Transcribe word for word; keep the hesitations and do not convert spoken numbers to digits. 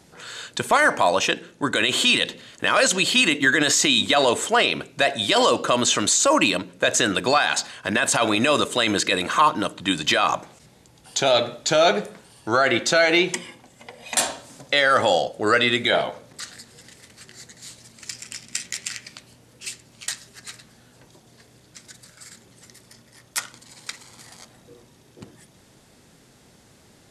To fire polish it, we're going to heat it. Now as we heat it, you're going to see yellow flame. That yellow comes from sodium that's in the glass, and that's how we know the flame is getting hot enough to do the job. Tug, tug, righty-tighty, air hole. We're ready to go.